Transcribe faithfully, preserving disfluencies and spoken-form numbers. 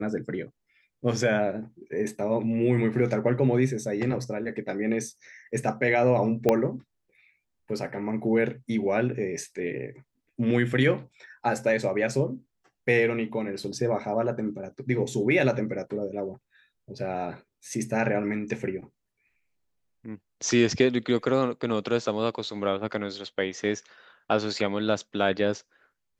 del frío. O sea, estaba muy, muy frío, tal cual como dices, ahí en Australia, que también es, está pegado a un polo, pues acá en Vancouver igual, este, muy frío, hasta eso había sol, pero ni con el sol se bajaba la temperatura, digo, subía la temperatura del agua. O sea, sí está realmente frío. Sí, es que yo creo que nosotros estamos acostumbrados a que en nuestros países asociamos las playas